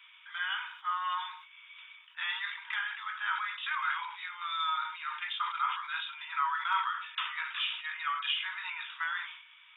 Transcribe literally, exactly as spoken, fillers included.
Matt. Um, and you can kind of do it that way too. I hope you, uh, you know, pick something up from this. And, you know, remember, you got, you know, distributing is very